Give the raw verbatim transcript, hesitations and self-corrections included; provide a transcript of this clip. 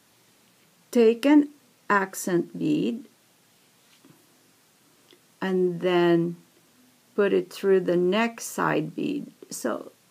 take an accent bead and then put it through the next side bead. So